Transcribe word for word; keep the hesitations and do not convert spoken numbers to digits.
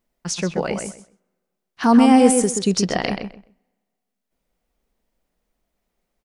Master Voice. How may I assist you today?